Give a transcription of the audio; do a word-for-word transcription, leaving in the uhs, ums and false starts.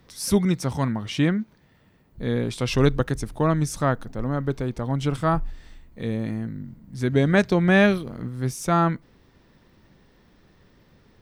סוג ניצחון מרשים, שאתה שולט בקצב כל המשחק, אתה לא מאבד את היתרון שלך, זה באמת אומר ושם